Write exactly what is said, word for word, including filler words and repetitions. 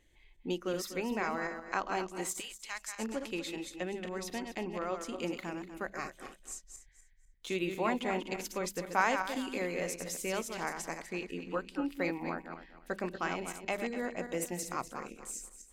Miklos Ringbauer outlines the state tax implications of endorsement and royalty income for athletes. Judy Vorntren explores the five key areas of sales tax that create a working framework for compliance everywhere a business operates.